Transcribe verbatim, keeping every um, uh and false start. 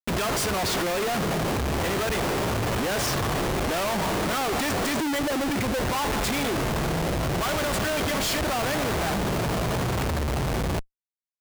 Ducks in Australia? Anybody? Yes? No? No, Disney made that movie because they bought the team. Why would Australia give a shit about any of that?